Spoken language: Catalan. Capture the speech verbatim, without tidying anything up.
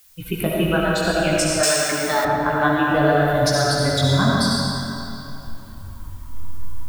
Significativa l'experiència de l'entitat en l'àmbit de la defensa dels drets humans?